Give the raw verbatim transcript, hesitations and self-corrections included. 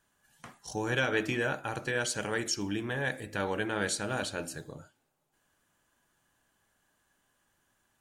Joera beti da artea zerbait sublimea eta gorena bezala azaltzeko.